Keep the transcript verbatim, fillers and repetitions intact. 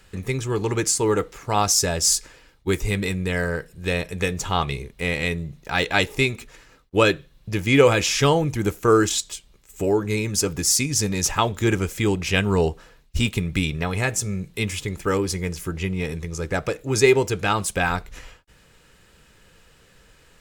and things were a little bit slower to process with him in there than than Tommy. And I, I think what DeVito has shown through the first four games of the season is how good of a field general he can be. Now, he had some interesting throws against Virginia and things like that, but was able to bounce back.